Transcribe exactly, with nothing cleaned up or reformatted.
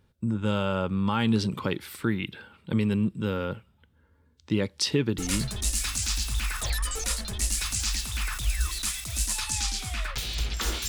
the mind isn't quite freed. I mean, the the the activity